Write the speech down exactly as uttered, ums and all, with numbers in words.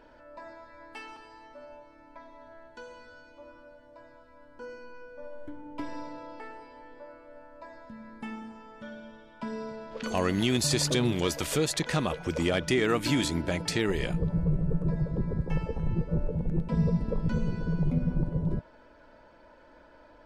Our immune system was the first to come up with the idea of using bacteria.